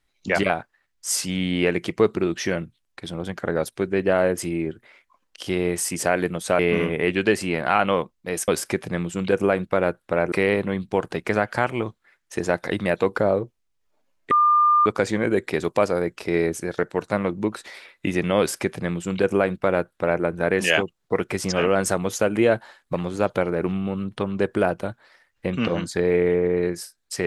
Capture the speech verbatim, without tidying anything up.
Ya. Ya, si el equipo de producción, que son los encargados pues de ya decir que si sale, no Mm, sale, ellos deciden, ah, no, es, es que tenemos un deadline para, para que no importa, hay que sacarlo, se saca y me ha tocado ocasiones de que eso pasa, de que se reportan los bugs y dicen, no, es que tenemos un deadline para, para lanzar ya. esto, porque si Sí. no lo lanzamos tal día, vamos a perder un montón de plata. Ujú. Entonces, se